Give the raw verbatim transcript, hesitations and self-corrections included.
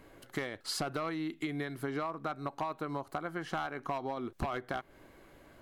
که صدای این انفجار در نقاط مختلف شهر کابل پایتخت